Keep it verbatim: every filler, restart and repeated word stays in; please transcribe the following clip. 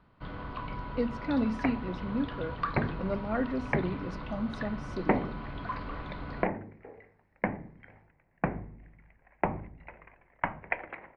Its county seat is Newkirk, and the largest city is Quonset City.